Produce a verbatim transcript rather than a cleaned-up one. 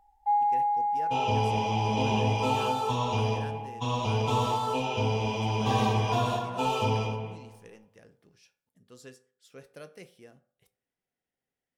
y querés copiar lo que hace más grande de tu marca, es muy diferente al tuyo. Entonces su estrategia